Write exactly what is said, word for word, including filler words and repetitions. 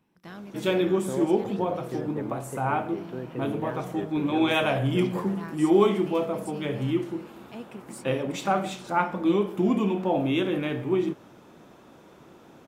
Já negociou com o Botafogo no passado, mas o Botafogo não era rico e hoje o Botafogo é rico. É, o Gustavo Scarpa ganhou tudo no Palmeiras, né? Duas